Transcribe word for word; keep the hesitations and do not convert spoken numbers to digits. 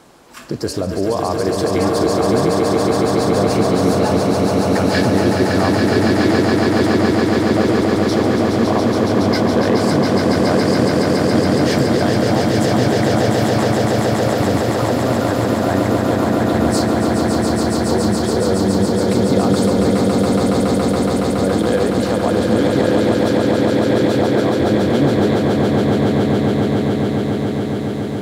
Das Labor arbeitet zu dem zusammen. Ganz schnell bekam man schon wieder essen, weil die Menschen, die einen Tag ins andere greifen, bekommt man einen Eindruck der Kompetenz. Und äh, geht die Angst auch weg. Weil äh, ich habe alles Mögliche erlebt. Ich habe auch an den Dingen